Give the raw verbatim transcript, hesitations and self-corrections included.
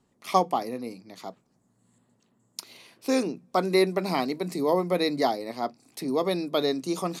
เข้าไปนั่นเองนะครับซึ่งประเด็นปัญหานี้เป็นถือว่าเป็นประเด็นใหญ่นะครับถือว่าเป็นประเด็นที่ค่อน